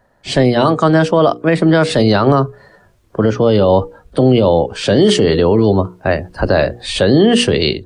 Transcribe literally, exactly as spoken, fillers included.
沈阳刚才说了，为什么叫沈阳啊？不是说有东有神水流入吗？哎，它在神水